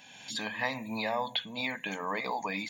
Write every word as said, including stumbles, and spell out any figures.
are hanging out near the railway